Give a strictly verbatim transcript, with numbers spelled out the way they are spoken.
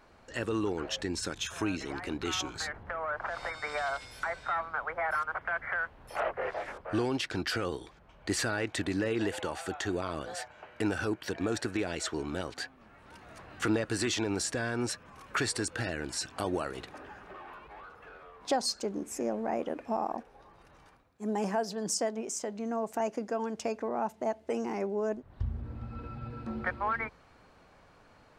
ever launched in such freezing conditions. They're still assessing the uh, ice problem that we had on the structure. Launch control decide to delay liftoff for two hours in the hope that most of the ice will melt. From their position in the stands, Krista's parents are worried. Just didn't feel right at all. And my husband said, he said, you know, if I could go and take her off that thing, I would. Good morning.